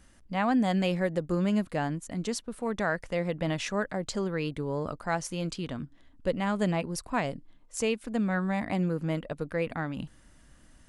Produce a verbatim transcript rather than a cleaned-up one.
Now and then they heard the booming of guns, and just before dark there had been a short artillery duel across the Antietam, but now the night was quiet, save for the murmur and movement of a great army.